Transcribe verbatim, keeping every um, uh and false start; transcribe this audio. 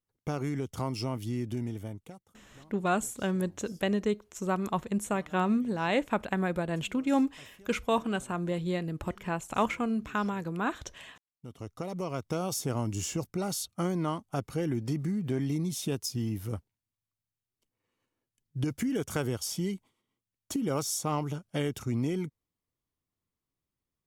Du warst äh, mit Benedikt zusammen auf Instagram live, habt einmal über dein Studium gesprochen, das haben wir hier in dem Podcast auch schon ein paar Mal gemacht. Notre collaborateur s'est rendu sur place un an après le début de l'initiative. Depuis le traversier, Tilos semble être une île